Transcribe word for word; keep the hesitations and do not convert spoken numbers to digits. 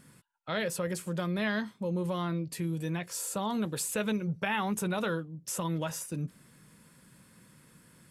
All right, so I guess we're done there. We'll move on to the next song, number seven, Bounce, another song less than